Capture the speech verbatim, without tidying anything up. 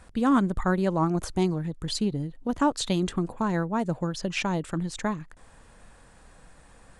Beyond, the party along with Spangler had proceeded, without staying to inquire why the horse had shied from his track.